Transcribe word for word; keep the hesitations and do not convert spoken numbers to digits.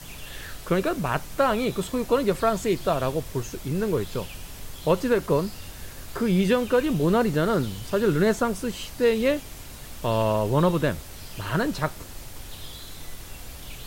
그러니까 마땅히 그 소유권은 이제 프랑스에 있다라고 볼 수 있는 거였죠. 어찌됐건 그 이전까지 모나리자는 사실 르네상스 시대의 어, 원 오브 댐 많은 작품